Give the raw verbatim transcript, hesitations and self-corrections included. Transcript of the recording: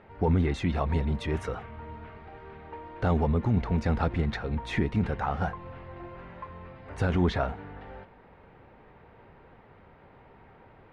我们也需要面临抉择，但我们共同将它变成确定的答案。在路上，